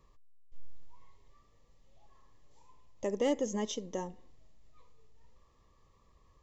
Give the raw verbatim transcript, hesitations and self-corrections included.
Тогда это значит да.